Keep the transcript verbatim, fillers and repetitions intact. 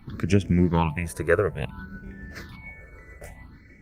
could just move all of these together a bit.